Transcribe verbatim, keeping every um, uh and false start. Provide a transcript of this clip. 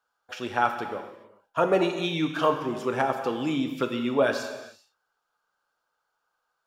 actually have to go? How many E U companies would have to leave for the U S?